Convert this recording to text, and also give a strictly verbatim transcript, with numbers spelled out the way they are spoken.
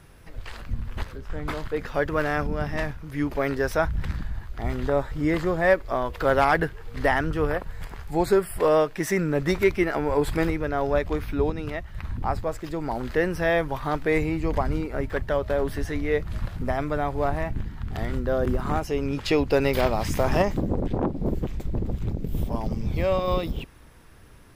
इस kind of एक हट बनाया हुआ है व्यू पॉइंट जैसा। एंड uh, ये जो है uh, कराड़ डैम जो है वो सिर्फ uh, किसी नदी के उसमें नहीं बना हुआ है, कोई फ्लो नहीं है। आसपास के जो माउंटेन्स है वहाँ पे ही जो पानी इकट्ठा होता है उसी से ये डैम बना हुआ है। एंड uh, यहाँ से नीचे उतरने का रास्ता है फ्रॉम हियर।